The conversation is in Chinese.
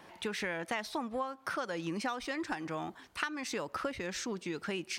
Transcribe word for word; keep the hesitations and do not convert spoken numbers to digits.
就是在颂钵课的营销宣传中，他们是有科学数据可以